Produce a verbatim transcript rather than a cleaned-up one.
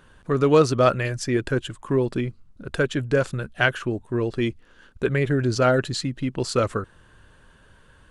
For there was about Nancy a touch of cruelty, a touch of definite, actual cruelty, that made her desire to see people suffer.